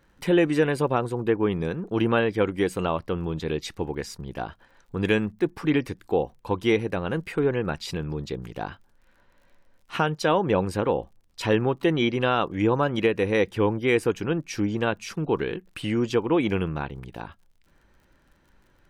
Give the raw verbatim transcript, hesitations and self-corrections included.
텔레비전에서 방송되고 있는 우리말 겨루기에서 나왔던 문제를 짚어보겠습니다. 오늘은 뜻풀이를 듣고 거기에 해당하는 표현을 맞히는 문제입니다. 한자어 명사로 잘못된 일이나 위험한 일에 대해 경계에서 주는 주의나 충고를 비유적으로 이루는 말입니다.